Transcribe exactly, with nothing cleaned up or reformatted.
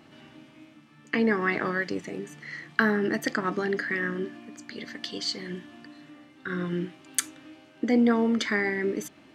I know I overdo things. Um, it's a goblin crown. It's beautification. Um, the gnome charm is